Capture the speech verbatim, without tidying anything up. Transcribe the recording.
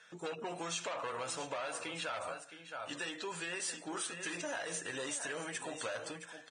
compra um curso de programação básica em Java. E daí tu vê esse curso trinta reais. Ele é extremamente completo.